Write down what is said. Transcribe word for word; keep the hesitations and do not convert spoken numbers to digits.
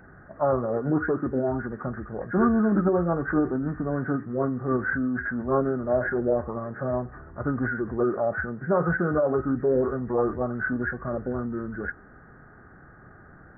Uh, most likely belongs in a country club. So then you're going to be going on a trip and you can only take one pair of shoes to run in and actually walk around town. I think this is a great option. It's not to stand out like your bold and bright running shoe. This will kind of blend in just